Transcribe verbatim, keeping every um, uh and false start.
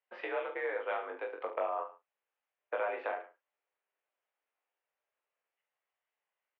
sido lo que realmente te tocaba realizar.